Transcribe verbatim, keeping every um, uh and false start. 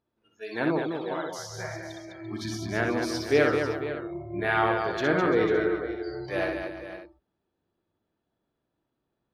The nanoquartz set, which is nanospherical. Now the generator that